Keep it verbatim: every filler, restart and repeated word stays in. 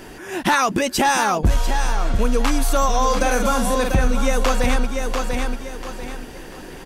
How, bitch, how? When your weave so old that it runs in the family, yeah, it wasn't hammy, yeah, it wasn't hammy, yeah, it wasn't hammy.